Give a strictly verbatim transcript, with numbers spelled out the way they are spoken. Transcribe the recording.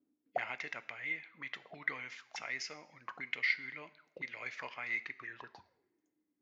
Er hatte dabei mit Rudolf Zeisser und Günter Schüler die Läuferreihe gebildet.